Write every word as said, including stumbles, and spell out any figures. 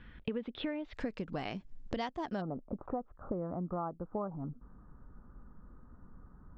It was a curious, crooked way, but at that moment it stretched clear and broad before him.